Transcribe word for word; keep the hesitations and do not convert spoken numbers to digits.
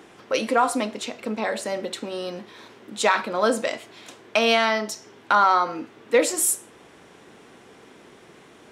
But you could also make the ch comparison between Jack and Elizabeth. And um, there's this